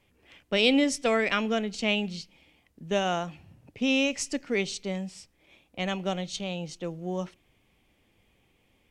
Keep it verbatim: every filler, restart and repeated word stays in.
But in this story, I'm going to change the pigs to Christians, and I'm going to change the wolf